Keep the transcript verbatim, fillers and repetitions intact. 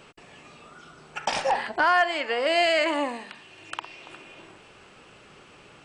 अरे रे